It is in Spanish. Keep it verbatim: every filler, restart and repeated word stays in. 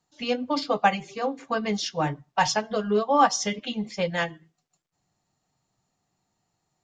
tiempo su aparición fue mensual, pasando luego a ser quincenal.